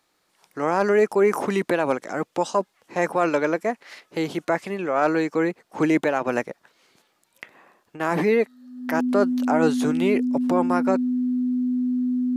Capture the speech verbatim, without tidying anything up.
লৰালৰি কৰি খুলি পেলাব লাগে আৰু প্ৰসৱ শেষ হোৱাৰ লগে লগে সেই শিপাখিনি লৰালৰি কৰি খুলি পেলাব লাগে নাভিৰ কাটত আৰু যোনিৰ অপৰমাগত